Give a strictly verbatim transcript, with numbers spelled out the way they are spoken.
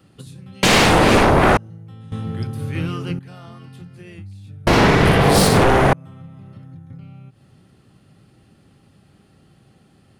Could feel the contradiction.